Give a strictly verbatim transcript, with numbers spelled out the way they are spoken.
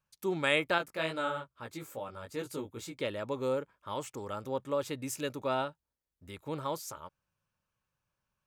तूं मेळटात काय ना हाची फोनाचेर चवकशी केल्याबगर हांव स्टोरांत वतलों अशें दिसलें तुका? देखून हांव सामको